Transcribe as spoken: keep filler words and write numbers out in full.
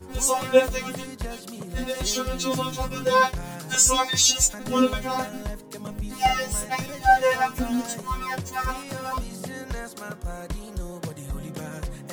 The song that they give and the instrumental on top of that. The song is just one of a kind. Yes, everybody have to lose one on top.